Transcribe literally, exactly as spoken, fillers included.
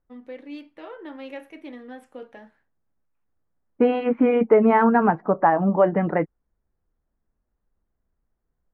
Un perrito, no me digas que tienes mascota. Sí, sí, tenía una mascota, un Golden Retriever.